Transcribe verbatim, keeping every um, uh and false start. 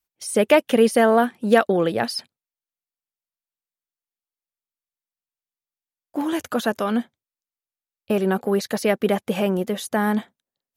sekä Krisella ja Uljas. Kuuletko sä ton? Elina kuiskasi ja pidätti hengitystään.